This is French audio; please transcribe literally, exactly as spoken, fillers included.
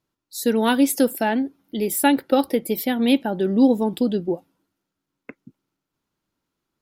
Selon Aristophane, les cinq portes étaient fermées par de lourds vantaux de bois.